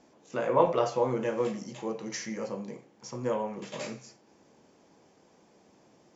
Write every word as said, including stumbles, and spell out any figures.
it's like one plus one will never be equal to three or something something along those lines